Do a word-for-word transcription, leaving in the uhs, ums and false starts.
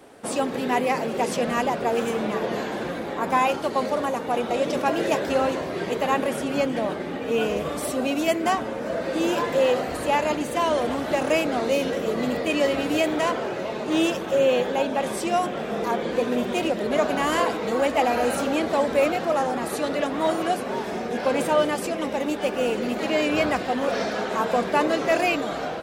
Primaria habitacional a través de DINAMA. Acá esto conforma las cuarenta y ocho familias que hoy estarán recibiendo eh, su vivienda y eh, se ha realizado en un terreno del eh, Ministerio de Vivienda y eh, la inversión a, del Ministerio, primero que nada, de vuelta el agradecimiento a U P M por la donación de los módulos y con esa donación nos permite que el Ministerio de Vivienda, aportando el terreno